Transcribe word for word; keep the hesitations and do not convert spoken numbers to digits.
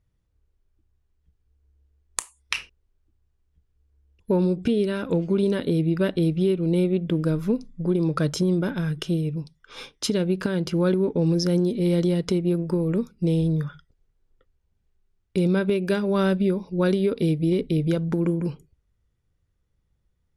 Omupiira ogulina ebiba ebyeru n'ebiddugavu guli mu katimba akeeru. Kirabika nti waliwo omuzannyi eyali ateebye ggoolo n'enywa. Emabega waabyo waliyo ebire ebya bbululu.